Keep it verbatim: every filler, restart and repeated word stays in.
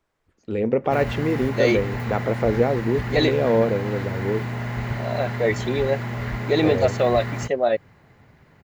Lembra Paraty-Mirim E aí, também. Dá pra fazer as duas e por ali, meia hora, na verdade. Hoje. ah, pertinho, né? E É, alimentação lá, o que que você vai?